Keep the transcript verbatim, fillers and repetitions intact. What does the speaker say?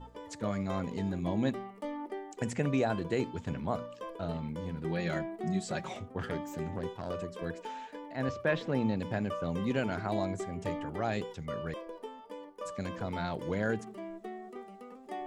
what's going on in the moment, it's going to be out of date within a month. Um, you know, the way our news cycle works and the way politics works, and especially in independent film, you don't know how long it's going to take to write, to it's going to come out, where it's